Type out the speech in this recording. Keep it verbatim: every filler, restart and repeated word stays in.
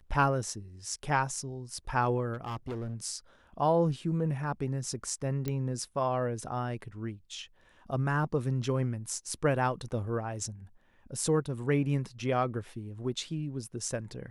Palaces, castles, power, opulence, all human happiness extending as far as eye could reach. A map of enjoyments spread out to the horizon, a sort of radiant geography of which he was the center.